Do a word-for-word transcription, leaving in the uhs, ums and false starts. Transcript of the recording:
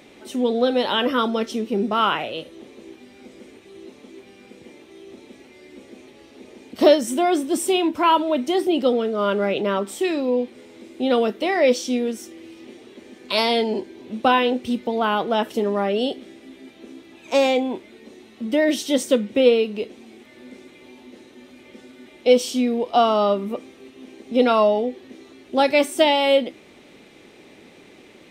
to a limit on how much you can buy. Because there's the same problem with Disney going on right now, too. You know, with their issues. And buying people out left and right. And there's just a big issue of, you know, like I said,